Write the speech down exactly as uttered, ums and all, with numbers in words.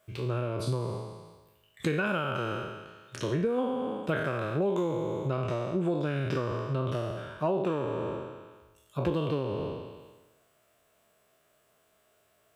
to naraz, no keď nahráte to video, tak tá logo, nám tá úvodné intro, nám tá outro a potom to